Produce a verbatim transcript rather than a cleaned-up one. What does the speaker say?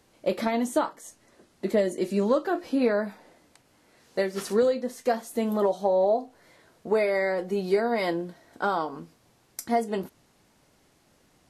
it kind of sucks. Because if you look up here, there's this really disgusting little hole where the urine um, has been